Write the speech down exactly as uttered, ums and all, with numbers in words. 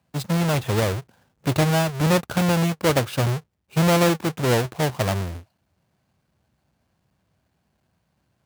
बिसोरनि मायथाइयाव बिथाङा बिनोद खान्नानि प्रडाक्शन हिमालय पुत्रआव फाव खालामो।